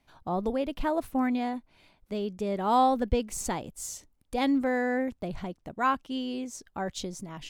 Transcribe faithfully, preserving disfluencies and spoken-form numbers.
all the way to California. They did all the big sites. Denver, they hiked the Rockies, Arches National